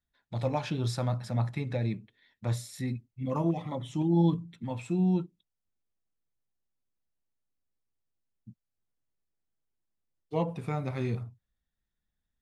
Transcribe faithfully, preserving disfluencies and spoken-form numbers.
ما طلعش غير سمك سمكتين تقريبا. بس مروح مبسوط مبسوط. بالظبط فعلا، ده حقيقة.